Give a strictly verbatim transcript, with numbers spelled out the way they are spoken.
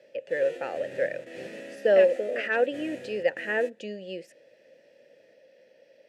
it through and follow it through. So Absolutely. How do you do that? How do you